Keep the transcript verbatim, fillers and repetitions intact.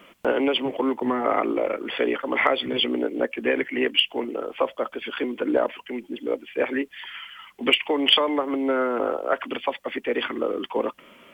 نجم نقول لكم على الفريق، اما الحاجه اللي نجم ناكد ذلك اللي هي باش تكون صفقه في قيمه اللاعب في قيمه نجم النادي الساحلي، وباش تكون ان شاء الله من اكبر صفقه في تاريخ الكره.